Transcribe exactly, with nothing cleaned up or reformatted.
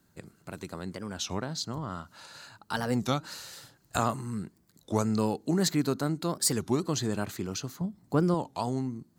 prácticamente en unas horas, ¿no? a, a la venta. Um, cuando uno ha escrito tanto, ¿se le puede considerar filósofo? ¿Cuándo a un